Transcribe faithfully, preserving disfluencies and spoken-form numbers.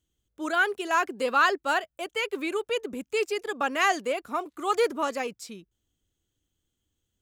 पुरान किलाक देवाल पर एतेक विरूपित भित्तिचित्र बनायल देखि हम क्रोधित भऽ जाइत छी।